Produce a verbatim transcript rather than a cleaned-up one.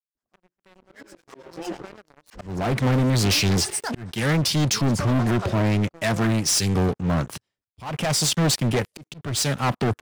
Like-minded musicians, you're guaranteed to improve your playing every single month. Podcast listeners can get fifty percent off their